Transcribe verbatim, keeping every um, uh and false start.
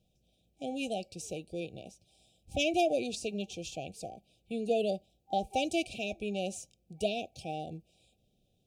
And we like to say greatness. Find out what your signature strengths are. You can go to authentic happiness dot com